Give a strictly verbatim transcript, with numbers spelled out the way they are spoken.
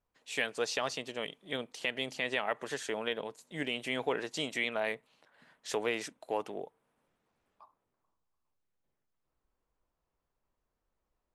选择相信这种用天兵天将，而不是使用那种御林军或者是禁军来守卫国都。